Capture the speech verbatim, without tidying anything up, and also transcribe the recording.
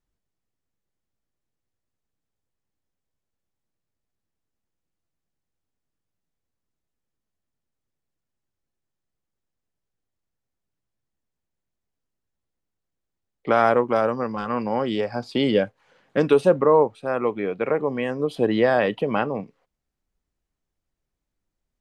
Claro, claro, mi hermano, no, y es así ya. Entonces, bro, o sea, lo que yo te recomiendo sería, eche mano,